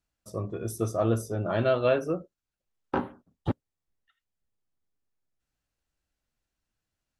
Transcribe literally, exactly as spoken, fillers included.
Und ist das alles in einer Reise?